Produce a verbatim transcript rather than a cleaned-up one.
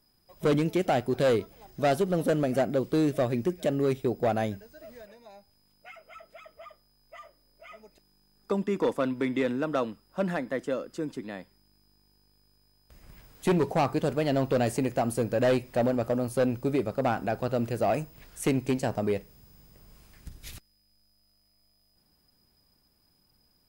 Với những chế tài cụ thể và giúp nông dân mạnh dạn đầu tư vào hình thức chăn nuôi hiệu quả này. Công ty cổ phần Bình Điền Lâm Đồng hân hạnh tài trợ chương trình này. Chuyên mục khoa học kỹ thuật với nhà nông tuần này xin được tạm dừng tại đây. Cảm ơn bà con nông dân, quý vị và các bạn đã quan tâm theo dõi. Xin kính chào tạm biệt.